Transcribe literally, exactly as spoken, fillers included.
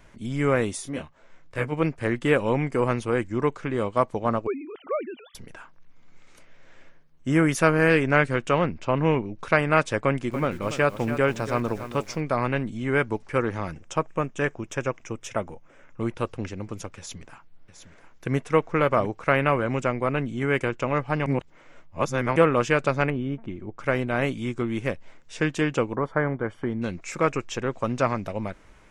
이유에 있으며 대부분 벨기에 어음교환소의 유로클리어가 보관하고 있습니다. 이유 이사회의 이날 결정은 전후 우크라이나 재건기금을 러시아 동결 자산으로부터 충당하는 이유의 목표를 향한 첫 번째 구체적 조치라고 로이터 통신은 분석했습니다. 드미트로 쿨레바 우크라이나 외무장관은 이유의 결정을 환영하고 동결 러시아 자산의 이익이 우크라이나의 이익을 위해 실질적으로 사용될 수 있는 추가 조치를 권장한다고 말했습니다.